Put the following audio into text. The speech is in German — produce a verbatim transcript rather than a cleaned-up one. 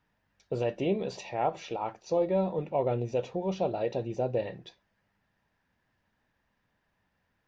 Seitdem ist Herb Schlagzeuger und organisatorischer Leiter dieser Band.